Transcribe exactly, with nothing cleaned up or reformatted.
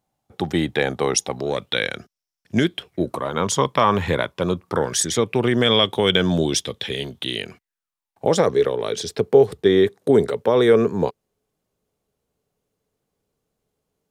viiteentoista vuoteen. Nyt Ukrainan sota on herättänyt pronssisoturimellakoiden muistot henkiin. Osa virolaisista pohtii, kuinka paljon maa